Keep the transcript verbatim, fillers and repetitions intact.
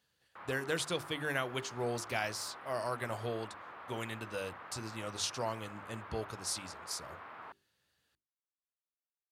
they're they're still figuring out which roles guys are, are going to hold going into the to the you know the strong and, and bulk of the season. So.